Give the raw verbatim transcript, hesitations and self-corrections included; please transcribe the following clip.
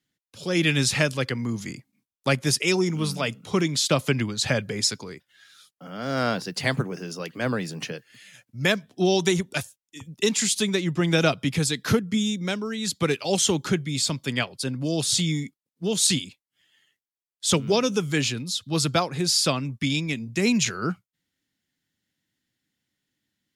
played in his head like a movie. Like this alien was like putting stuff into his head, basically. Ah, so tampered with his like memories and shit. Mem- well, they uh, interesting that you bring that up because it could be memories, but it also could be something else, and we'll see. We'll see. So mm. one of the visions was about his son being in danger.